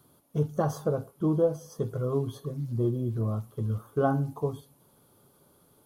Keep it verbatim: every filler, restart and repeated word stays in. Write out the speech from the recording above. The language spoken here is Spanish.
Estas fracturas se producen debido a que los flancos